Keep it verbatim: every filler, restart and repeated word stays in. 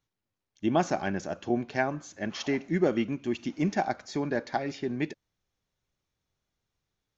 Die Masse eines Atomkerns entsteht überwiegend durch die Interaktion der Teilchen mit